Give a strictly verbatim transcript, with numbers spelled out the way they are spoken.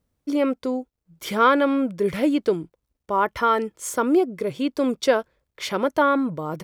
बाल्यं तु ध्यानं दृढयितुं, पाठान् सम्यक् ग्रहीतुं च क्षमतां बाधते।